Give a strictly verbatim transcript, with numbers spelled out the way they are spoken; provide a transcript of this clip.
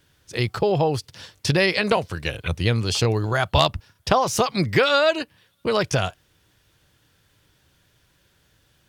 a co-host today. And don't forget, at the end of the show, we wrap up. Tell us something good. We like to